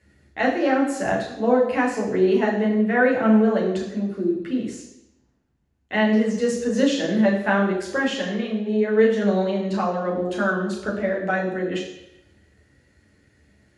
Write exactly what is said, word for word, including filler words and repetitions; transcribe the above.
At the outset, Lord Castlereagh had been very unwilling to conclude peace, and his disposition had found expression in the original intolerable terms prepared by the British